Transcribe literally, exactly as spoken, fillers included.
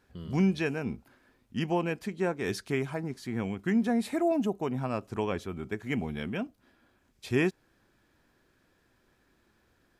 음. 문제는 이번에 특이하게 에스케이 하이닉스의 경우에 굉장히 새로운 조건이 하나 들어가 있었는데 그게 뭐냐면 제